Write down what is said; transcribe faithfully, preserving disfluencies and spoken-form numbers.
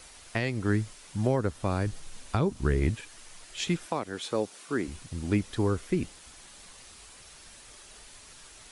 Angry, mortified, outraged, she fought herself free and leaped to her feet.